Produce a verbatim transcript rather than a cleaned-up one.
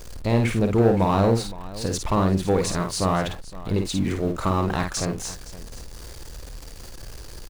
"And from the door, Miles," says Pine's voice outside, in its usual calm accents.